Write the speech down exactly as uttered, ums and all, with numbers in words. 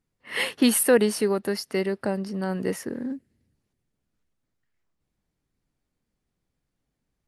ひっそり仕事してる感じなんです。